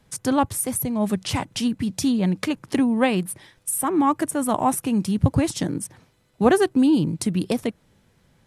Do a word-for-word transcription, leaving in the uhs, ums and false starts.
still obsessing over ChatGPT and click-through rates, some marketers are asking deeper questions. What does it mean to be ethical